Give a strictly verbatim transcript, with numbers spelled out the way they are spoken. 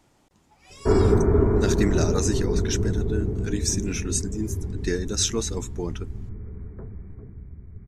Nachdem Lara sich ausgesperrt hatte, rief sie den Schlüsseldienst, der ihr das Schloss aufbohrte.